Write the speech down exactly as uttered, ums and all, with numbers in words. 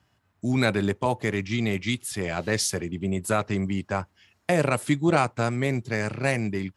Una delle poche regine egizie ad essere divinizzata in vita è raffigurata mentre rende il